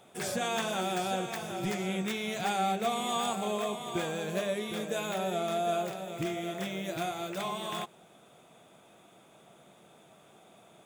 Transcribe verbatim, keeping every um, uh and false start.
شهر ديني على حب هيدر ديني على